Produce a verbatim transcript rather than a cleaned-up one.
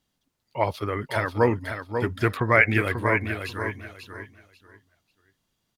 off of the kind off of road kind of road. They're, they're providing you like road maps right now.